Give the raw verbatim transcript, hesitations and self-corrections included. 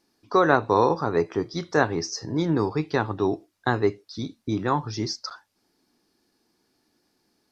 Il collabore avec le guitariste Nino Riccardo avec qui il enregistre '.